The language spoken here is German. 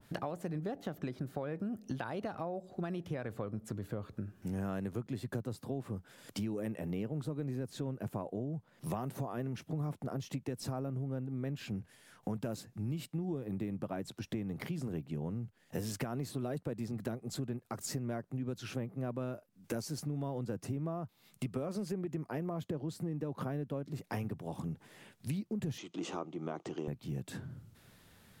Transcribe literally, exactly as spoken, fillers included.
Außer den wirtschaftlichen Folgen leider auch humanitäre Folgen zu befürchten. Ja, eine wirkliche Katastrophe. Die U N-Ernährungsorganisation F A O warnt vor einem sprunghaften Anstieg der Zahl an hungernden Menschen. Und das nicht nur in den bereits bestehenden Krisenregionen. Es ist gar nicht so leicht, bei diesen Gedanken zu den Aktienmärkten überzuschwenken, aber das ist nun mal unser Thema. Die Börsen sind mit dem Einmarsch der Russen in der Ukraine deutlich eingebrochen. Wie unterschiedlich haben die Märkte reagiert?